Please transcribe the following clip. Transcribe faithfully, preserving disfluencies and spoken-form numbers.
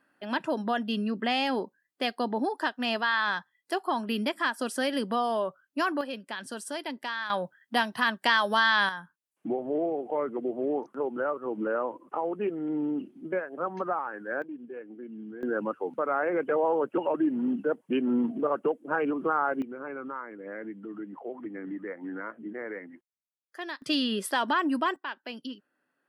ยังมาถมบอนดินยุบแล้วแต่ก็บ่ฮู้คักแน่ว่าเจ้าของดินได้ค่าสดเสยหรือบ่ย้อนบ่เห็นการสดเสยดังกล่าวดังท่านกล่าวว่าบ่ฮู้ค่อยก็บ่ฮู้ถมแล้วถมแล้วเอาดินแดงธรรมดาแหละดินแดงดินนี่แหละมาถมปานใดก็จะว่าจกเอาดินแบบดินแล้วก็จกให้ลูกลาดินให้น้ำนายแหละดินดินโคกดินอย่างนี้แดงนี่นะดินแน่แดงนี่ขณะที่ชาวบ้านอยู่บ้านปากเป่งอีก